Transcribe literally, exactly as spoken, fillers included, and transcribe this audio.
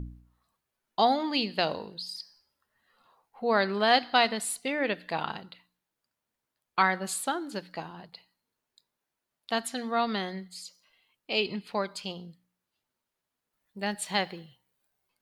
Only those who are led by the Spirit of God are the sons of God. That's in Romans eight and fourteen. That's heavy.